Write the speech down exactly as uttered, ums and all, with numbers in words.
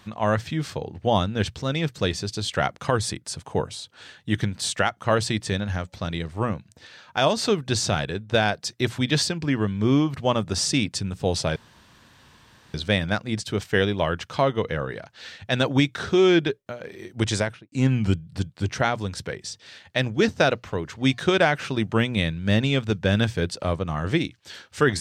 are a few-fold. One, there's plenty of places to strap car seats, of course. You can strap car seats in and have plenty of room. I also decided that if we just simply removed one of the seats in the full-size van, that leads to a fairly large cargo area, and that we could, uh, which is actually in the, the, the traveling space. And with that approach, we could actually bring in many of the benefits of an R V. For example,